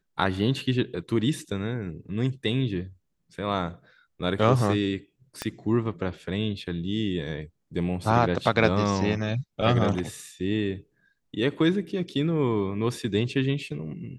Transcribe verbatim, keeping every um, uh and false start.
a gente que é turista, né, não entende, sei lá, na hora que Aham. você se curva pra frente ali, é, demonstra Ah, tá pra agradecer, gratidão, né? Aham. agradecer. E é coisa que aqui no, no Ocidente a gente não,